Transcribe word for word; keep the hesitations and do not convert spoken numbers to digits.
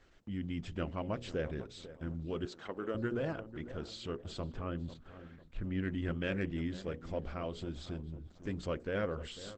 you need to know how much that is and what is covered under that, because sometimes community amenities like clubhouses and things like that are